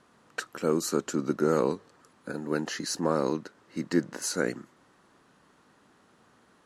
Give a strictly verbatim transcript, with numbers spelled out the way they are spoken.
closer to the girl, and when she smiled, he did the same.